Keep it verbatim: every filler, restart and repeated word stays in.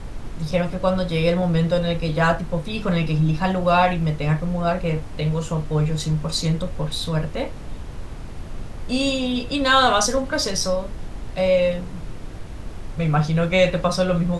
Dijeron que cuando llegue el momento en el que ya tipo fijo, en el que elija el lugar y me tenga que mudar, que tengo su apoyo cien por ciento por suerte. Y, y nada, va a ser un proceso. Eh, me imagino que te pasó lo mismo